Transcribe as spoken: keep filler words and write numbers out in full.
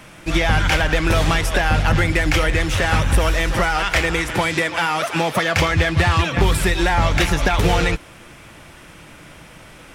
Yeah, all of them love my style. I bring them joy, them shout, tall and proud. Enemies point them out, more fire burn them down. Boost it loud, this is that warning.